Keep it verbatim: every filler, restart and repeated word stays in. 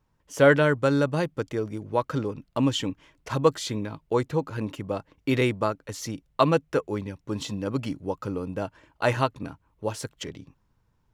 ꯁꯔꯗꯥꯔ ꯚꯜꯂꯚꯚꯥꯏ ꯄꯇꯦꯜꯒꯤ ꯋꯥꯈꯜꯂꯣꯟ ꯑꯃꯁꯨꯡ ꯊꯕꯛꯁꯤꯡꯅ ꯑꯣꯏꯊꯣꯛꯍꯟꯈꯤꯕ ꯏꯔꯩꯕꯥꯛ ꯑꯁꯤ ꯑꯃꯠꯇ ꯑꯣꯏꯅ ꯄꯨꯟꯁꯤꯟꯅꯕꯒꯤ ꯋꯥꯈꯜꯂꯣꯟꯗ ꯑꯩꯍꯥꯛꯅ ꯋꯥꯁꯛꯆꯔꯤ꯫